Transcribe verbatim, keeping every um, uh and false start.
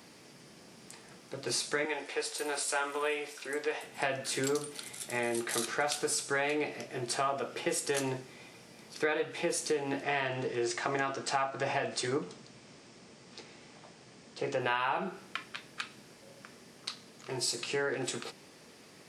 Put the spring and piston assembly through the head tube and compress the spring until the piston, threaded piston end is coming out the top of the head tube. Take the knob and secure it into place.